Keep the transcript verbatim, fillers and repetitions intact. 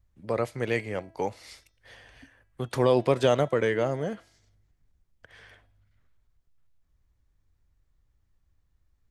बर्फ मिलेगी हमको, तो थोड़ा ऊपर जाना पड़ेगा हमें।